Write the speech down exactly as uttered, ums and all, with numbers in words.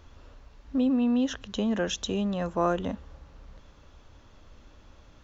мимимишки день рождения вали